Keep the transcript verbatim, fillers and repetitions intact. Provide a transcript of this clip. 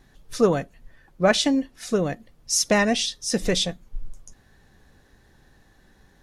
Fluent. Russian fluent. Spanish sufficient.